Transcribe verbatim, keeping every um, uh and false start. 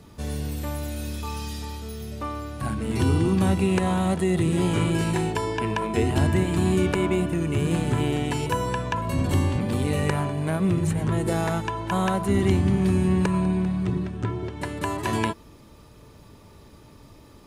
මගේ ආදරේ නුඹේ හදෙහි පිබිදුනේ මිය යන්නම් සැමදා ආදරෙන්